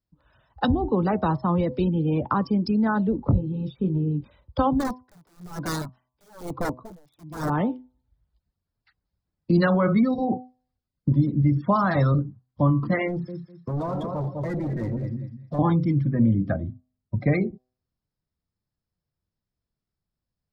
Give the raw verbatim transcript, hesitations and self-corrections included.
အမှုကိုလိုက်ပါဆောင်ရွက်ပေးနေတဲ့အာဂျင်တီးနားလူ့အခွင့်အရေးရှေ့နေ Tomás Quintana က ဗွီအိုအေကို ခုလိုရှင်းပြပါတယ်။ In our view, the, the file contains a lot of evidence pointing to the military, okay?